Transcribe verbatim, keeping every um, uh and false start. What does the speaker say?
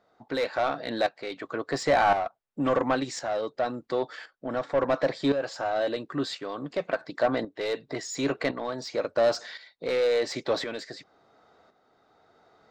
compleja en la que yo creo que se ha normalizado tanto una forma tergiversada de la inclusión que prácticamente decir que no en ciertas eh, situaciones que sí